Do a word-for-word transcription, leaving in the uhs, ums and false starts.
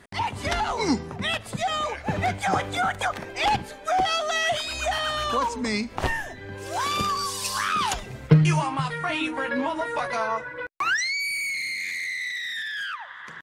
It's you! It's you! It's you! It's you! It's you! It's really you! What's me? You are my favorite motherfucker.